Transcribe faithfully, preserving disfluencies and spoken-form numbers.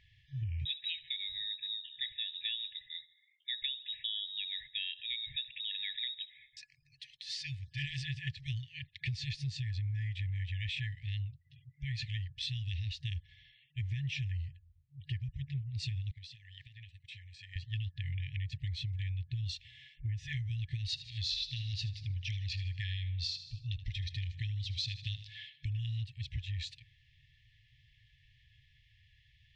It, it, it, consistency is a major, major issue, and basically Silva has to eventually give up with them and say, look, I'm sorry, you've had enough opportunities, you're not doing it, I need to bring somebody in that does. I mean, Theo Walcott has started the majority of the games, but not produced enough goals. We've said that. Bernard has produced